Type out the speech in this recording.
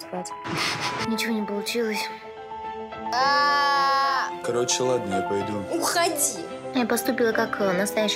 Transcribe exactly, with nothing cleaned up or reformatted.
спать. Ничего не получилось. Короче, ладно, я пойду. Уходи. Я поступила как настоящая